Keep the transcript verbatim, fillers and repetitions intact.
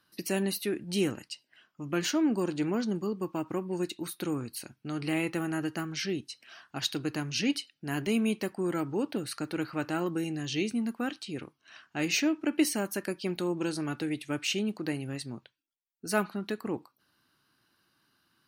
специальностью делать. В большом городе можно было бы попробовать устроиться, но для этого надо там жить. А чтобы там жить, надо иметь такую работу, с которой хватало бы и на жизнь, и на квартиру. А еще прописаться каким-то образом, а то ведь вообще никуда не возьмут. Замкнутый круг.